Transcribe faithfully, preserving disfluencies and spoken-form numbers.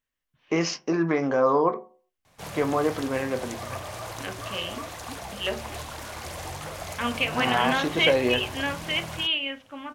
Es el Vengador que muere primero en la película. Ok. Lo... Aunque bueno, ah, no sí sé si, no sé si es como